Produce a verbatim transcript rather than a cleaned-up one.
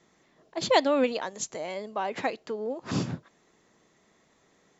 actually I don't really understand but I tried to